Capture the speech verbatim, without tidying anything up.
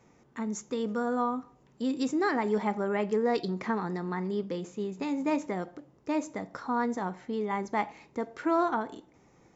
unstable lor it it's not like you have a regular income on a monthly basis that's that's the that's the cons of freelance but the pro of